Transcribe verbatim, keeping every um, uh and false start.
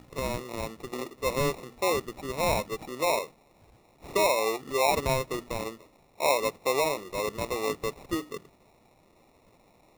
from um, to the, the host and code that you have, that you love. So, you automatically think, oh, that's baloney, that in other words, that's stupid.